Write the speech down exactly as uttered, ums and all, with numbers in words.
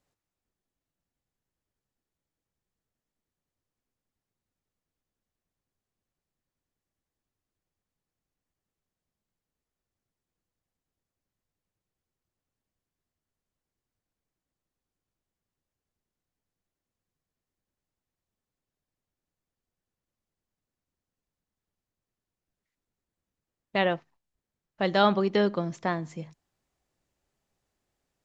Claro, faltaba un poquito de constancia.